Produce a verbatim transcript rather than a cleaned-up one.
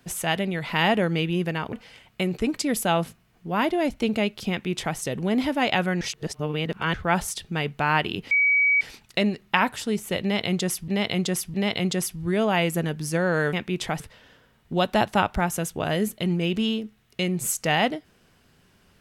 said in your head or maybe even out, and think to yourself, why do I think I can't be trusted? When have I ever just the way to trust my body? And actually sit in it and just knit and just knit and just realize and observe, can't be trusted, what that thought process was. And maybe instead